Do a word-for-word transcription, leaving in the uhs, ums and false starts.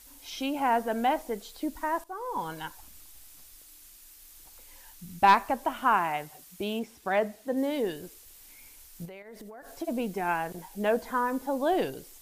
she has a message to pass on. Back at the hive, bee spreads the news. There's work to be done, no time to lose.